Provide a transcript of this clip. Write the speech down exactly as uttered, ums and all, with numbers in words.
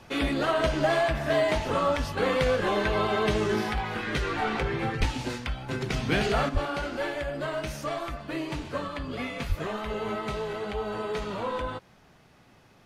ללכת ראש בראש, ולמה לנסות במקום לפרוש?